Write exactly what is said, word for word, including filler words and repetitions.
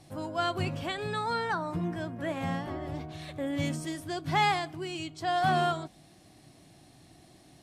For what we can no longer bear, this is the path we chose.